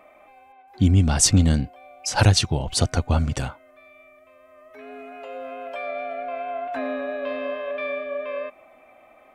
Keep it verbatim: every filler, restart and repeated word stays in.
이미 마승이는 사라지고 없었다고 합니다.